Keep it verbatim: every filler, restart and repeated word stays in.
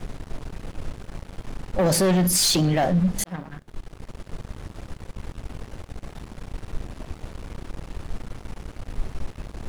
我是新人，这样吗？